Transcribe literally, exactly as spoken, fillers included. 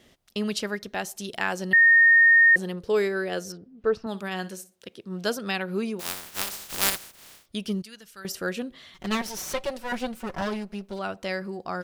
in whichever capacity, as an as an employer, as a personal brand, as, like, it doesn't matter who you are. You can do the first version, and there's a second version for all you people out there who are